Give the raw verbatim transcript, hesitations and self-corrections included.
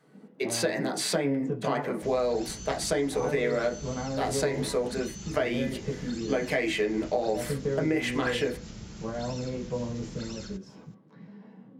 it's set in that same type of world, that same sort of era, that same sort of vague location of a mishmash of... where only eight bologna sandwiches.